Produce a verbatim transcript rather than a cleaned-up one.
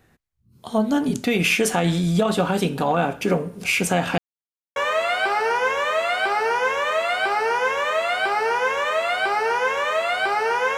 哦，那你对食材要求还挺高呀，这种食材还